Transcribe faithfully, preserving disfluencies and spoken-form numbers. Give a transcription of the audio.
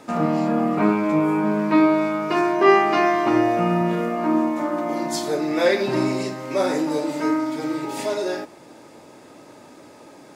Und wenn mein Lied meine Lippen verletzt,